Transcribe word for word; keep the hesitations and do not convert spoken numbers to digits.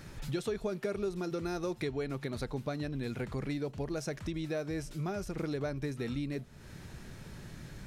Yo soy Juan Carlos Maldonado, qué bueno que nos acompañan en el recorrido por las actividades más relevantes del I N E